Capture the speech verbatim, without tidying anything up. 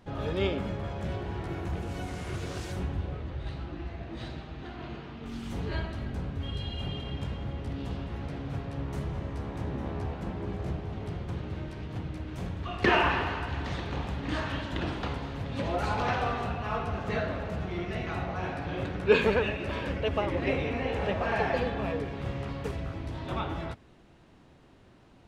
Ini. Tepang, tepang, tepang.